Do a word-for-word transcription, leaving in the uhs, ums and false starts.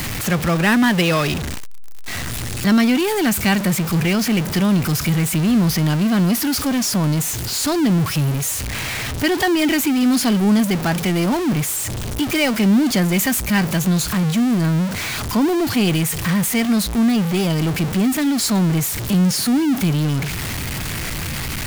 Nuestro programa de hoy. La mayoría de las cartas y correos electrónicos que recibimos en Aviva Nuestros Corazones son de mujeres, pero también recibimos algunas de parte de hombres. Y creo que muchas de esas cartas nos ayudan como mujeres a hacernos una idea de lo que piensan los hombres en su interior.